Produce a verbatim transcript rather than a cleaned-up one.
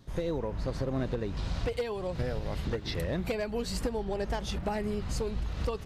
Pe euro sau să rămâne pe lei? Pe euro. Pe euro. De ce? Că e mai mult sistemul monetar și banii sunt tot